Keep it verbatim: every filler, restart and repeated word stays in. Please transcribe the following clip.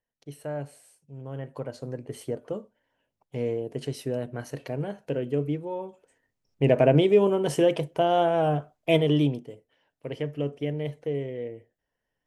Quizás no en el corazón del desierto. Eh, de hecho, hay ciudades más cercanas, pero yo vivo, mira, para mí vivo en una ciudad que está en el límite. Por ejemplo, tiene este...